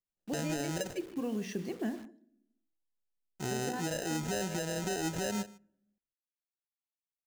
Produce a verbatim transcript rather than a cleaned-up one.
Bu devletin bir kuruluşu değil mi? Özel, özel genelde özel